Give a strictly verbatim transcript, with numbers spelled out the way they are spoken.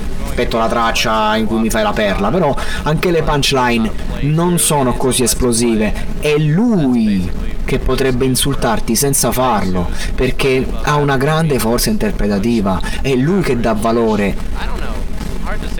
rispetto alla traccia in cui mi fai la perla, però anche le punchline non sono così esplosive. È lui che potrebbe insultarti senza farlo, perché ha una grande forza interpretativa, è lui che dà valore